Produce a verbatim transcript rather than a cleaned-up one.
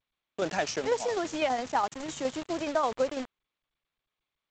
不能太喧哗。因为新竹其实也很小，其实学区附近都有规定。